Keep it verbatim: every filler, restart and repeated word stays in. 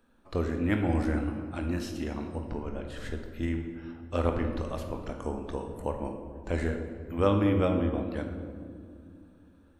To, že nemôžem a nestíham odpovedať všetkým, robím to aspoň takouto formou. Takže veľmi, veľmi vám ďakujem.